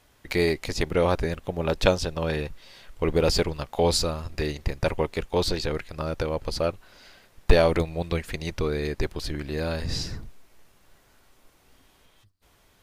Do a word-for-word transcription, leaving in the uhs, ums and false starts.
que, que siempre vas a tener como la chance, ¿no? De volver a hacer una cosa, de intentar cualquier cosa y saber que nada te va a pasar, te abre un mundo infinito de, de posibilidades.